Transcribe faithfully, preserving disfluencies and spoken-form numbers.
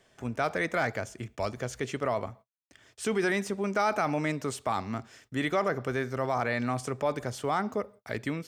Puntata di TriCast, il podcast che ci prova. Subito all'inizio puntata, momento spam. Vi ricordo che potete trovare il nostro podcast su Anchor, iTunes